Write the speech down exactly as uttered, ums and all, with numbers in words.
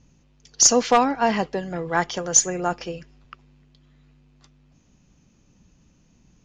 So far I had been miraculously lucky.